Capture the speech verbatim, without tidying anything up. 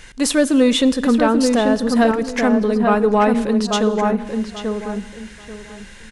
This resolution to come downstairs was heard with trembling by the wife and children.